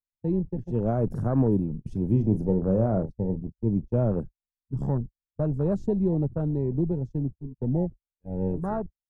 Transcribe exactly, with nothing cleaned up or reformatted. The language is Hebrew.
שראה את חמואל של ויז'ניץ בלוויה, שרבדצביץ' שר. נכון. בהלוויה של יהונתן לובר, השם ייקום דמו, עמד